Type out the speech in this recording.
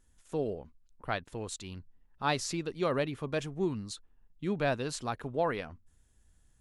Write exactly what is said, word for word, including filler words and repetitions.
"Thor," cried Thorstein, "I see that you are ready for better wounds. You bear this like a warrior."